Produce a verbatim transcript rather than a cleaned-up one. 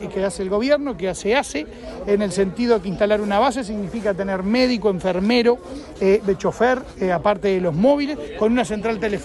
que hace el gobierno, que se hace en el sentido que instalar una base significa tener médico, enfermero, eh, de chofer, eh, aparte de los móviles, con una central telefónica.